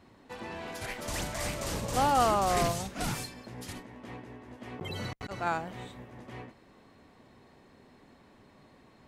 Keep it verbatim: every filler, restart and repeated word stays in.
Whoa. Oh gosh.